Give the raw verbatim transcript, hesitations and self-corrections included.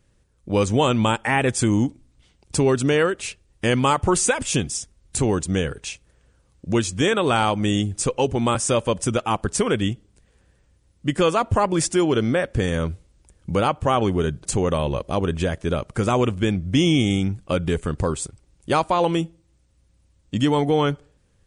was, one, my attitude towards marriage and my perceptions towards marriage, which then allowed me to open myself up to the opportunity, because I probably still would have met Pam, but I probably would have tore it all up. I would have jacked it up because I would have been being a different person. Y'all follow me? You get where I'm going?